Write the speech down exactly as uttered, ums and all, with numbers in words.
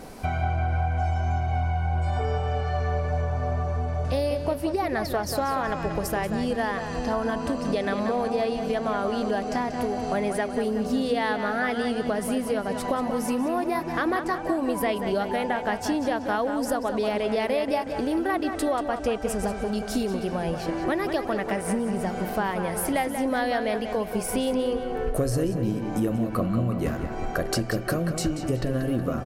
E, kwa vijana swaswa wanapokosa ajira, utaona tu kijana mmoja hivi ama wawili watatu wanaweza kuingia mahali hivi kwa zizi wakachukua mbuzi moja ama hata kumi zaidi, wakaenda wakachinja wakauza kwa bei reja reja, ili mradi tu wapate pesa za kujikimu kimaisha. Wanawake wako na kazi nyingi za kufanya, si lazima awe ameandika ofisini. Kwa zaidi ya mwaka mmoja katika kaunti ya Tana River,